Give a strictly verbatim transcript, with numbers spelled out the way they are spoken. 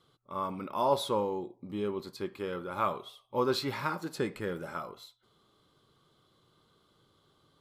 um, and also be able to take care of the house? Or does she have to take care of the house?